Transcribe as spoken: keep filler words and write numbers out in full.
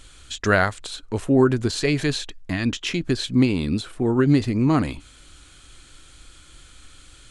Drafts afford the safest and cheapest means for remitting money.